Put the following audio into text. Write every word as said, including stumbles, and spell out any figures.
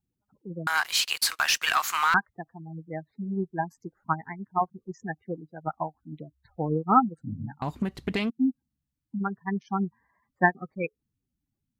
Oder ich gehe zum Beispiel auf den Markt, da kann man sehr viel plastikfrei einkaufen, ist natürlich aber auch wieder teurer, muss man ja auch mit bedenken. Und man kann schon sagen, okay,